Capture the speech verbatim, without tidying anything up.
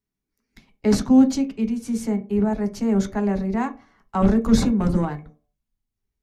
Esku hutsik iritsi zen Ibarretxe Euskal Herrira, aurreikusi moduan.